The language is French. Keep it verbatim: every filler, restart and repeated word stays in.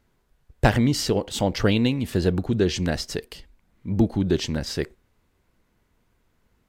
Parmi son, son training, il faisait beaucoup de gymnastique. Beaucoup de gymnastique.